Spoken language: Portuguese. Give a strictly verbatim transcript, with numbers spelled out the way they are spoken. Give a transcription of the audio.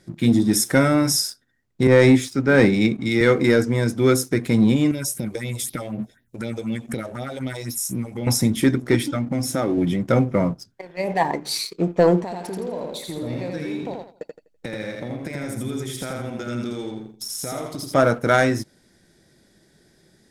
um pouquinho de descanso, e é isso daí. E eu e as minhas duas pequeninas também estão dando muito trabalho, mas no bom sentido, porque estão com saúde. Então, pronto. É verdade. Então tá tudo ótimo, né? É o que Ontem, importa. é, ontem as duas estavam dando saltos para trás